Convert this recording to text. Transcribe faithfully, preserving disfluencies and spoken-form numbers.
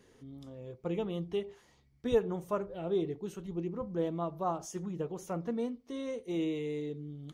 eh, praticamente per non far avere questo tipo di problema va seguita costantemente e,